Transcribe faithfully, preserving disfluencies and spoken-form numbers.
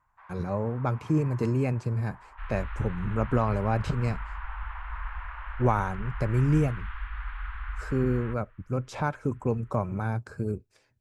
อ่าแล้วบางที่มันจะเลี่ยนใช่ไหมครับแต่ผมรับรองเลยว่าที่เนี่ยหวานแต่ไม่เลี่ยนคือแบบรสชาติคือกลมกล่อมมากคือ